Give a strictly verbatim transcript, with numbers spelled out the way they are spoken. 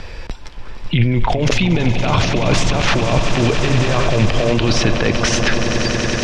Il nous confie même parfois sa foi pour aider à comprendre ces textes.